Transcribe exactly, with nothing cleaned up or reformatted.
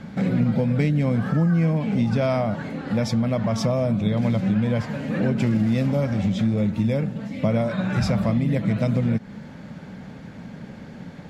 Un convenio en junio y ya la semana pasada entregamos las primeras ocho viviendas de subsidio de alquiler para esas familias que tanto necesitan.